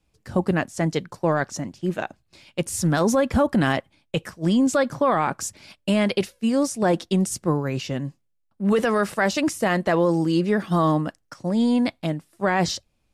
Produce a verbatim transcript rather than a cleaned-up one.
coconut-scented Clorox Scentiva. It smells like coconut, it cleans like Clorox, and it feels like inspiration. With a refreshing scent that will leave your home clean and fresh,